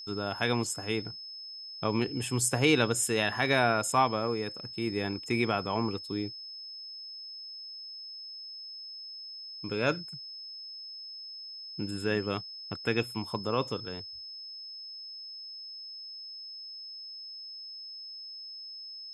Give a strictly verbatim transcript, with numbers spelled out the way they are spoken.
ده حاجة مستحيلة، او م- مش مستحيلة، بس يعني حاجة صعبة اوي اكيد، يعني بتيجي بعد عمر طويل. بجد؟ ازاي بقى؟ هتتاجر في مخدرات ولا ايه؟